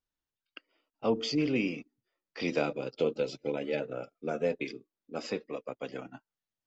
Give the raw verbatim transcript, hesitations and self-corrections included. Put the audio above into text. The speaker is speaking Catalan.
Auxili! —cridava, tota esglaiada, la dèbil, la feble papallona.